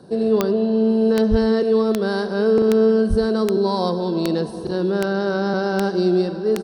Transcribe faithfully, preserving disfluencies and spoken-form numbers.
والنهار وما أنزل الله من السماء من رزق